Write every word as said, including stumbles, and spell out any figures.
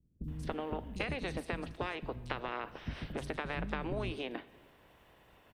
Se on ollut erityisen semmoista vaikuttavaa, jos sitä vertaa muihin